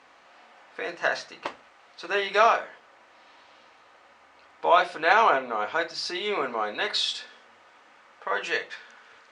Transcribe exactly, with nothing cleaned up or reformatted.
Fantastic. So there you go. Bye for now, and I hope to see you in my next project.